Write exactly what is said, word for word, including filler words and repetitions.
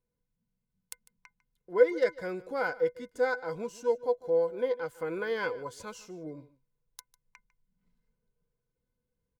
Wei yɛ kanko a ekita ahosuo kɔkɔɔ ne afanan a wɔsa so wom.